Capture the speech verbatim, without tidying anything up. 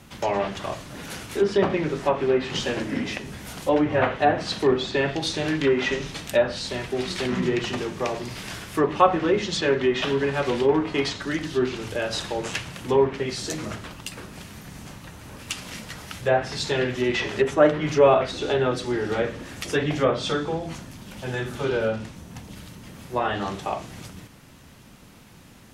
bar on top. It's the same thing with the population standard deviation. Well, we have S for sample standard deviation, S sample standard deviation, no problem. For a population standard deviation, we're going to have a lowercase Greek version of S called lowercase sigma. That's the standard deviation. It's like you draw, a, I know it's weird, right? It's like you draw a circle and then put a line on top.